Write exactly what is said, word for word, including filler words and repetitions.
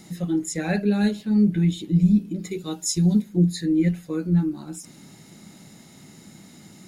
Differentialgleichung durch Lie-Integration funktioniert folgendermaßen.